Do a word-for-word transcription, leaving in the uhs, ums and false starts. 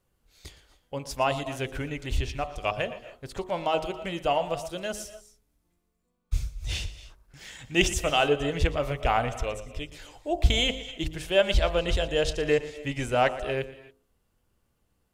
Und zwar hier dieser königliche Schnappdrache. Jetzt gucken wir mal, drückt mir die Daumen, was drin ist. Nichts von alledem, ich habe einfach gar nichts rausgekriegt. Okay, ich beschwere mich aber nicht an der Stelle. Wie gesagt, äh,